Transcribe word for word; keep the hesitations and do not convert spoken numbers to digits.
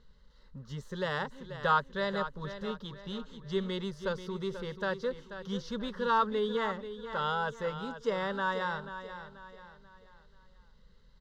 जिसलै डाक्टरै ने पुश्टी कीती जे मेरी सस्सु दी सेह्ता च किश बी खराबी नेईं ऐ तां असें गी चैन आया।